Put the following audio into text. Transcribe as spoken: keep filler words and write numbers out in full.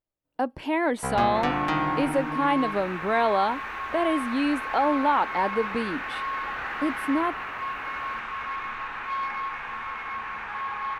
A parasol is a kind of umbrella that is used a lot at the beach. It's not